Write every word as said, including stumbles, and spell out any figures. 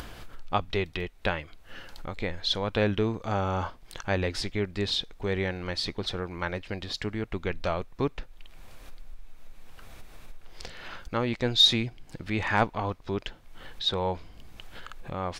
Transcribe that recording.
update date time. Okay, so what I'll do, uh, I'll execute this query on my S Q L Server Management Studio to get the output. Now you can see we have output. So uh,